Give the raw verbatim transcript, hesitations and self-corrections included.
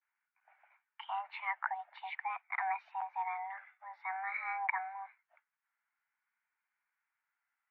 kenshi hakurikijwe amasezerano mpuzamahanga mu